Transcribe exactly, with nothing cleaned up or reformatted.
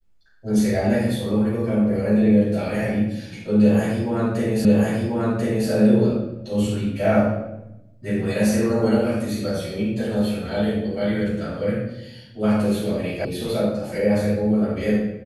Once Caldas, que son los únicos campeones de Libertadores ahí. Los demás equipos han tenido, los demás equipos han tenido esa deuda, todos sus hinchados, de poder hacer una buena participación internacional en Copa Libertadores o hasta en Sudamericana. Hizo Santa Fe hace poco también.